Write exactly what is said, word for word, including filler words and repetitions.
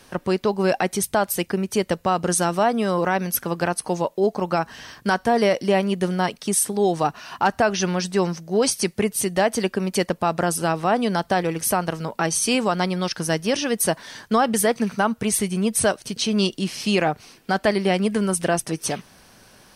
По итоговой аттестации Комитета по образованию Раменского городского округа Наталья Леонидовна Кислова. А также мы ждем в гости председателя Комитета по образованию Наталью Александровну Асееву. Она немножко задерживается, но обязательно к нам присоединится в течение эфира. Наталья Леонидовна, здравствуйте.